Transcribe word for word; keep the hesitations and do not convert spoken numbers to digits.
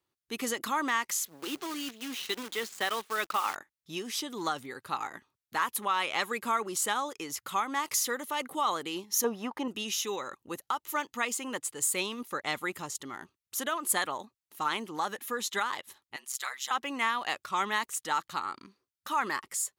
Because at CarMax, we believe you shouldn't just settle for a car. You should love your car. That's why every car we sell is CarMax certified quality, so you can be sure with upfront pricing that's the same for every customer. So don't settle. Find love at first drive and start shopping now at CarMax dot com. CarMax,